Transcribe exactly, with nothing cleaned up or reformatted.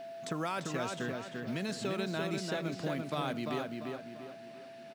to Rochester, Minnesota ninety-seven point five. You be up.